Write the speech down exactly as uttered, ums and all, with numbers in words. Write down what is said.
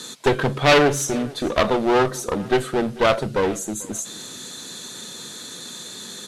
The comparison to other works on different databases is